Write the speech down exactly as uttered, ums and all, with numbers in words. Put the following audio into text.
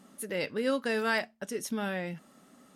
Did it? We all go, right, I'll do it tomorrow.